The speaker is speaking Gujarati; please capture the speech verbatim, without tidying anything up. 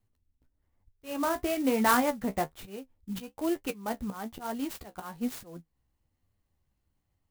તેમાં તે નિર્ણાયક ઘટક છે જે કુલ કિંમતમાં ચાલીસ ટકા હિસ્સો